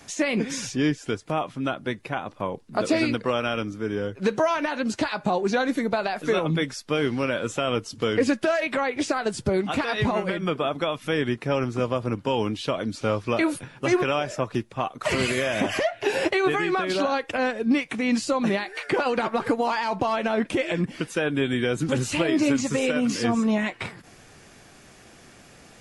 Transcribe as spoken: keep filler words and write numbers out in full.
sense. Useless, apart from that big catapult that was in you, the Bryan Adams video. The Bryan Adams catapult was the only thing about that film. It was like a big spoon, wasn't it? A salad spoon. It's a dirty, great salad spoon, I catapulting. I don't even remember, but I've got a feeling he curled himself up in a ball and shot himself like, was, like an ice hockey puck through the air. It was very much like uh, Nick the Insomniac curled up like a white albino kitten. Pretending he hasn't been asleep since the seventies. Pretending to be an insomniac.